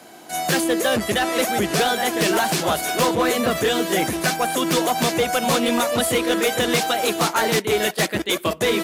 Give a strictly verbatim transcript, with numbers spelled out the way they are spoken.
President, dit ik weet wel dat je last was. Logo in de building. Zak wat zo toe op mijn peper money, maak me zeker weten. Lik me even al je delen, check het even baby.